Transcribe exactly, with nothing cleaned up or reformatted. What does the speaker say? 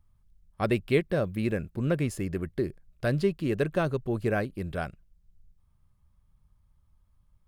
அதைக் கேட்ட அவ்வீரன் புன்னகை செய்துவிட்டு தஞ்சைக்கு எதற்காகப் போகிறாய் என்றான்.